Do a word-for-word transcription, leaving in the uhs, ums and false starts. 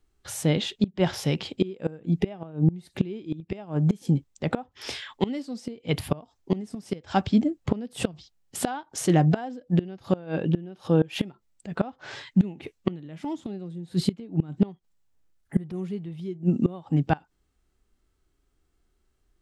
sèche, hyper sec et euh, hyper euh, musclé et hyper euh, dessiné, d'accord ? On est censé être fort, on est censé être rapide pour notre survie. Ça, c'est la base de notre, euh, de notre schéma, d'accord ? Donc, on a de la chance, on est dans une société où maintenant, le danger de vie et de mort n'est pas